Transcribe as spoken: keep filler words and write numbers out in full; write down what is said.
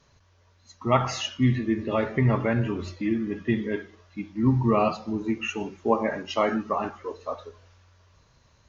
Scruggs spielte den Drei-Finger-Banjo-Stil, mit dem er die Bluegrass-Musik schon vorher entscheidend beeinflusst hatte.